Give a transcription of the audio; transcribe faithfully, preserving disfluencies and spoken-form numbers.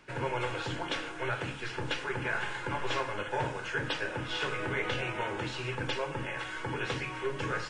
Blowing on the switch when I peek this little freak out. I was up on the ball with trick to show you where it came on. When she hit the floor now with a see-through dress.